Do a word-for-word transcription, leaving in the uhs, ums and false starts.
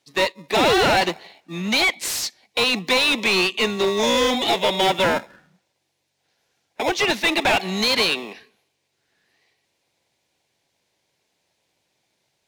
that God knits a baby in the womb of a mother. I want you to think about knitting.